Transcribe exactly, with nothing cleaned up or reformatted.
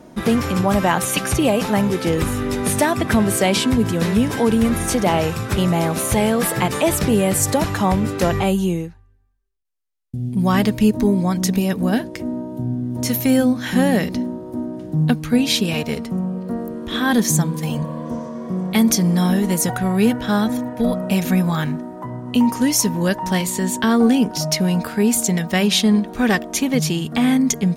in one of our sixty-eight languages. Start the conversation with your new audience today. Email sales at s b s dot com dot a u. Why do people want to be at work? To feel heard, appreciated, part of something, and to know there's a career path for everyone. Inclusive workplaces are linked to increased innovation, productivity, and empowerment.